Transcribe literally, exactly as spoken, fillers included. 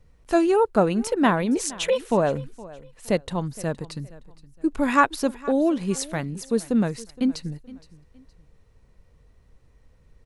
"So you're going to marry Miss Trefoil," said Tom Surbiton, who perhaps of all his friends was the most intimate.